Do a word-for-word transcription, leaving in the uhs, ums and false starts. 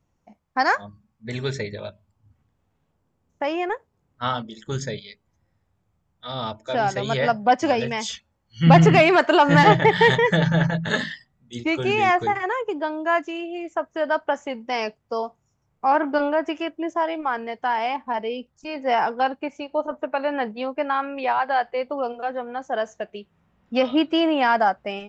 है ना? हाँ, बिल्कुल सही जवाब। सही है ना? हाँ, बिल्कुल सही है। हाँ, आपका भी चलो, सही है। मतलब बच गई मैं। नॉलेज। बच गई मतलब मैं। क्योंकि बिल्कुल ऐसा बिल्कुल। है ना कि गंगा जी ही सबसे ज्यादा प्रसिद्ध है एक तो। और गंगा जी की इतनी सारी मान्यता है, हर एक चीज है। अगर किसी को सबसे पहले नदियों के नाम याद आते हैं तो गंगा, जमुना, सरस्वती, हाँ, यही तीन याद आते हैं।